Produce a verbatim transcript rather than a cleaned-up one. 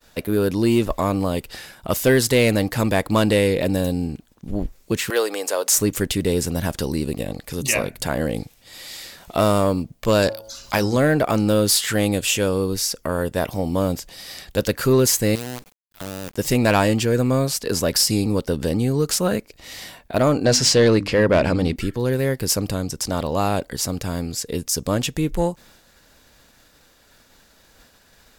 Like we would leave on like a Thursday and then come back Monday, and then which really means I would sleep for two days and then have to leave again because it's yeah. like tiring. Um, but I learned on those string of shows or that whole month that the coolest thing, uh, the thing that I enjoy the most is like seeing what the venue looks like. I don't necessarily care about how many people are there because sometimes it's not a lot or sometimes it's a bunch of people.